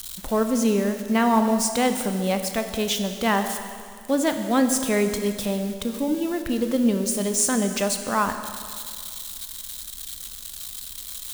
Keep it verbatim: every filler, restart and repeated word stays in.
The poor vizier, now almost dead from the expectation of death, was at once carried to the king, to whom he repeated the news that his son had just brought.